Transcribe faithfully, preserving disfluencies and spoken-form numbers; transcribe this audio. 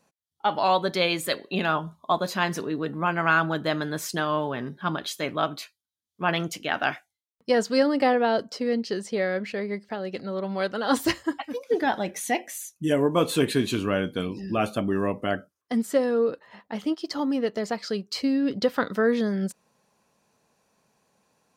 of all the days that, you know, all the times that we would run around with them in the snow and how much they loved running together. Yes, we only got about two inches here. I'm sure you're probably getting a little more than us. I think we got like six. Yeah, we're about six inches right at the yeah. last time we were up back. And so I think you told me that there's actually two different versions.